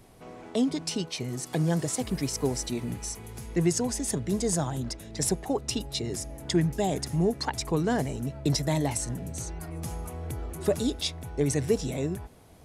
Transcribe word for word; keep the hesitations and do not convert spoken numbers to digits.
Aimed at teachers and younger secondary school students, the resources have been designed to support teachers to embed more practical learning into their lessons. For each, there is a video,